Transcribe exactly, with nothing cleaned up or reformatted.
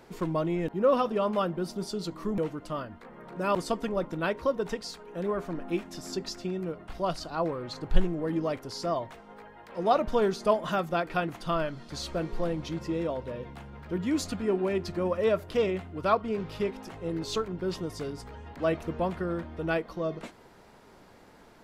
for money, and you know how the online businesses accrue over time. Now, with something like the nightclub that takes anywhere from eight to sixteen plus hours, depending where you like to sell, a lot of players don't have that kind of time to spend playing G T A all day. There used to be a way to go A F K without being kicked in certain businesses, like the bunker, the nightclub,